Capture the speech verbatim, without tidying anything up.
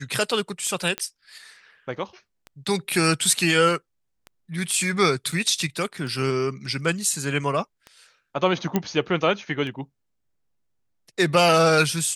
suis créateur de contenu sur Internet. D'accord? Donc, euh, tout ce qui est euh, YouTube, euh, Twitch, TikTok, je, je manie ces éléments-là. Attends, mais je te coupe, s'il y a plus internet, tu fais quoi du coup? Et bah, je,